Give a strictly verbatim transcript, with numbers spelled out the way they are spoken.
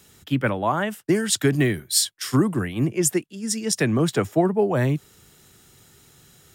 Keep it alive? There's good news. TruGreen is the easiest and most affordable way